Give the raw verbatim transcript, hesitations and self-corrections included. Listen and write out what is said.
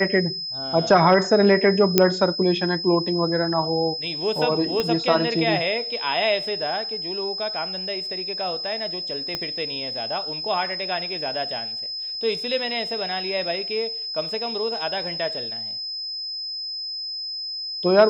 Related. हाँ। अच्छा, heart से रिलेटेड जो ब्लड सर्कुलेशन है, क्लोटिंग वगैरह ना हो, नहीं, वो सब और वो ये सब के सारी अंदर क्या चीजें। है कि आया ऐसे था कि जो लोगों का काम धंधा इस तरीके का होता है ना, जो चलते फिरते नहीं है ज़्यादा, उनको हार्ट अटैक आने के ज़्यादा चांस है। तो इसलिए मैंने ऐसे बना लिया है भाई कि कम से कम रोज़ आधा घंटा चलना है। तो यार